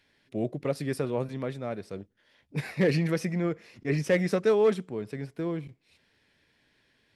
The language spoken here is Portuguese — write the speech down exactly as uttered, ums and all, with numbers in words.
pouco pra seguir essas ordens imaginárias, sabe? E a gente vai seguindo. E a gente segue isso até hoje, pô. A gente segue isso até hoje.